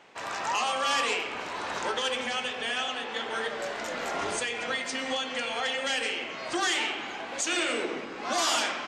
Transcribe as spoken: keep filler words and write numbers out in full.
All righty. We're going to count it down, and we're going to say three, two, one, go. Are you ready? Three, two, one.